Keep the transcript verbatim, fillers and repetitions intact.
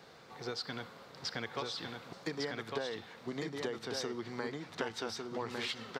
Because that's going to it's going to cost you. In the end of the day, we need the data so that we can make better, more efficient